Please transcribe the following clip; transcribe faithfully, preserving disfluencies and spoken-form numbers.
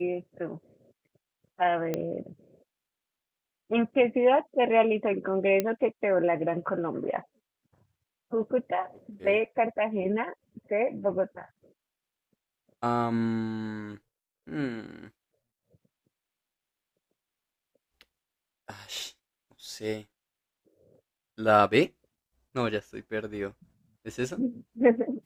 Esto. A ver. ¿En qué ciudad se realizó el congreso que creó la Gran Colombia? Cúcuta, Ok. B, Cartagena, C, Bogotá. Am, mm, ay, no sé. ¿La B? No, ya estoy perdido. ¿Es eso?